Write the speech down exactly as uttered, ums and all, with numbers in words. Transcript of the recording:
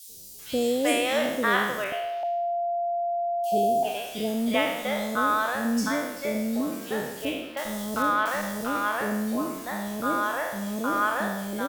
app വഴി രണ്ട് ആറ് അഞ്ച് ഒന്ന് എട്ട് ആറ് ആറ് ഒന്ന് ആറ് ആറ്